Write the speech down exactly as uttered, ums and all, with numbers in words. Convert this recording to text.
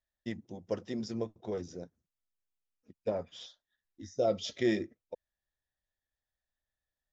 Tipo, partimos uma coisa, e sabes? E sabes que